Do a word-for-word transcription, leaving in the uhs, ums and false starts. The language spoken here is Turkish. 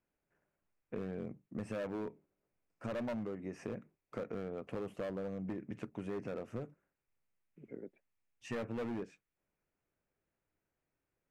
Ee, mesela bu Karaman bölgesi, Ka- e, Toros Dağları'nın bir, bir tık kuzey tarafı Evet. şey yapılabilir.